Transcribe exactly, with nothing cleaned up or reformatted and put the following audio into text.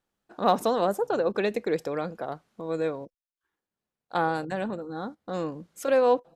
まあ、そのわざとで遅れてくる人おらんか。もうでも。ああ、なるほどな。うん。それは